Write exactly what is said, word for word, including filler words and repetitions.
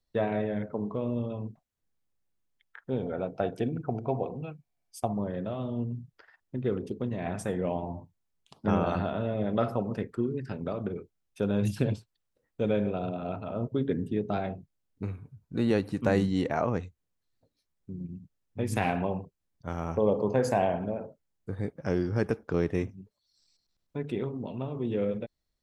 trai không có cái gọi là tài chính không có vững á. Xong rồi nó nó kêu là chưa có nhà ở Sài Gòn, nên là Ờ. hả, nó không có thể cưới cái thằng đó được, cho nên cho nên là hả, quyết định chia tay. Ừ. Lý do chia tay Ừ. gì ảo rồi? Ừ. Thấy xàm không? Ờ. Tôi là tôi thấy xàm đó. Ừ, hơi tức cười thì. Cái kiểu bọn nó bây giờ